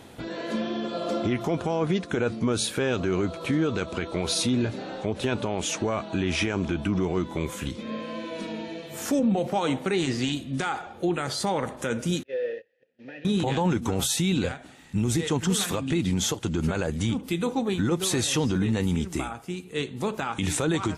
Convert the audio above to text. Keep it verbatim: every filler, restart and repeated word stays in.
Il comprend vite que l'atmosphère de rupture, d'après Concile, contient en soi les germes de douloureux conflits. Pendant le Concile, nous étions tous frappés d'une sorte de maladie, l'obsession de l'unanimité. Il fallait que